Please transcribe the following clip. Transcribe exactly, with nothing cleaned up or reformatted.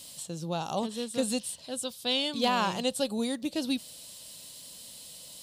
as well. Because it's, it's a family. Yeah, and it's like weird because we